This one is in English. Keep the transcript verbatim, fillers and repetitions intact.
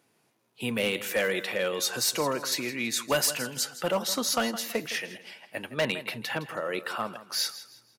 He made fairy tales, historic series, westerns, but also science fiction, and many contemporary comics.